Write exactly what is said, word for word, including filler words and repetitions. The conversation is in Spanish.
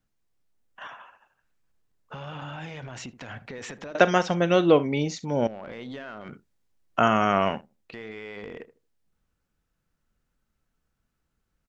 Ay, Amasita, que se trata más o menos lo mismo. Ella, ah, que